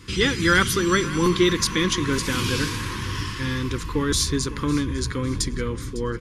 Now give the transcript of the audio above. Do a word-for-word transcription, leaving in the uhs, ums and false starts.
Yeah, you're absolutely right. One gate expansion goes down, Bitter. And of course, his opponent is going to go for